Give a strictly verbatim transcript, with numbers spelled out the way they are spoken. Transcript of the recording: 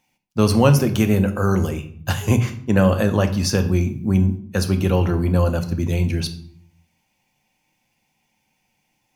Those ones that get in early, you know, and like you said, we, we, as we get older, we know enough to be dangerous.